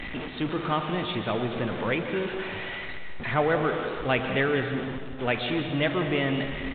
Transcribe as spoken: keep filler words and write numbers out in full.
super confident. She's always been abrasive. However, like there is, like she's never been